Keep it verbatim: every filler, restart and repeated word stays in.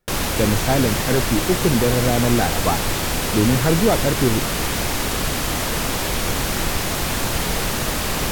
da misalin karfe ukun daren ranar Laraba, domin har zuwa karfe